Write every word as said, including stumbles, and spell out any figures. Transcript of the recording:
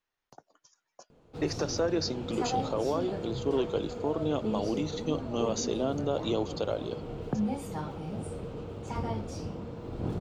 Estas áreas incluyen Hawái, el sur de California, Mauricio, Nueva Zelanda y Australia.